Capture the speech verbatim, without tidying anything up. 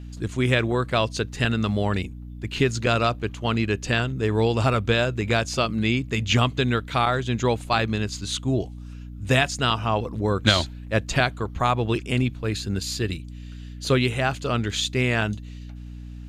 If we had workouts at ten in the morning, the kids got up at twenty to ten. They rolled out of bed. They got something to eat. They jumped in their cars and drove five minutes to school. That's not how it works no. at Tech or probably any place in the city. So you have to understand